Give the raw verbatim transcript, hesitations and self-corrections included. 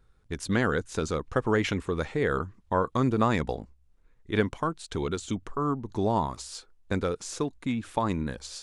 Its merits as a preparation for the hair are undeniable. It imparts to it a superb gloss and a silky fineness.